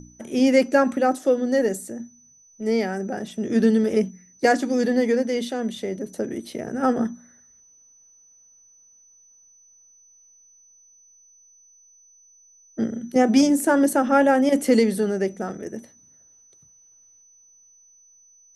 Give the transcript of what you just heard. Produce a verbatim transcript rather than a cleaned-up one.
İyi reklam platformu neresi? Ne yani ben şimdi ürünümü... e- Gerçi bu ürüne göre değişen bir şeydir tabii ki yani ama... Hı. Ya bir insan mesela hala niye televizyona reklam verir?